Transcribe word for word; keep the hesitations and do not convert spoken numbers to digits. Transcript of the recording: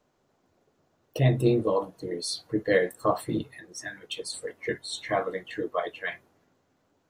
Canteen volunteers prepared coffee and sandwiches for troops traveling through by train.